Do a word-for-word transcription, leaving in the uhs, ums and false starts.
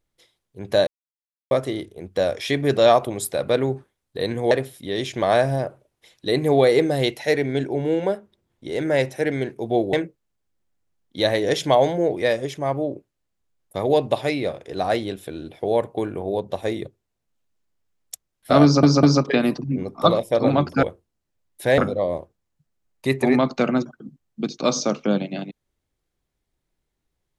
انت دلوقتي انت شبه ضيعت مستقبله، لان هو عارف يعيش معاها. لان هو يا اما هيتحرم من الامومه، يا اما هيتحرم من الابوه. يا هيعيش مع امه يا هيعيش مع ابوه. فهو الضحيه، العيل في الحوار كله هو الضحيه. اه بالظبط بالظبط بالظبط. يعني شايف ان الطلاق أكتر هم فعلا أكتر هو فاهم اه هم كترت. أكتر ناس بتتأثر فعلا يعني.